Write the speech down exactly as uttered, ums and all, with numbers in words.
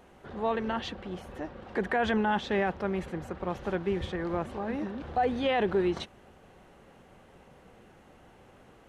Volim naše pisce. Kad kažem naše, ja to mislim sa prostora bivše Jugoslavije. Pa Jergović.